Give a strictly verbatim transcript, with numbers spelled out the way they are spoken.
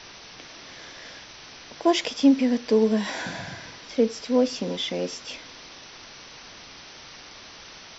У кошки температура тридцать восемь и шесть.